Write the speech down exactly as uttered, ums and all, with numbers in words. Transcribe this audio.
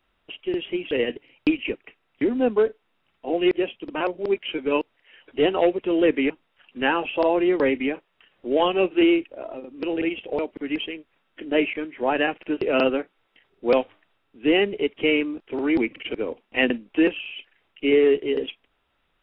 just as he said, Egypt. You remember it, only just about weeks ago. Then over to Libya, now Saudi Arabia, one of the uh, Middle East oil-producing nations right after the other. Well, then it came three weeks ago, and this is, is